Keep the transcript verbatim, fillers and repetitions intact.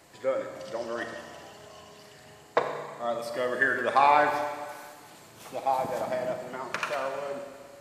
He's done it. Don't drink it. All right, let's go over here to the hive. The hive that I had up in Mountain Firewood.